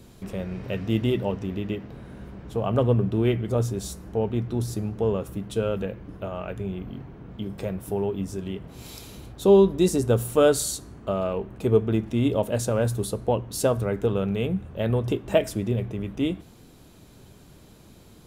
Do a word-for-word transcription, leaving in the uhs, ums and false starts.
You can edit it or delete it. So I'm not going to do it because it's probably too simple a feature that uh, I think you, you can follow easily. So this is the first uh, capability of S L S to support self-directed learning, annotate text within activity.